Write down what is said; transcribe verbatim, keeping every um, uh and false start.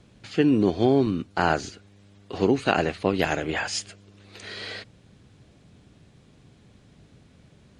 حرف نهم از حروف الفبای عربی هست.